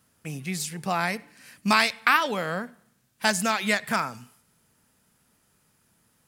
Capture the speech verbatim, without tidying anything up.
me? Jesus replied, my hour has not yet come.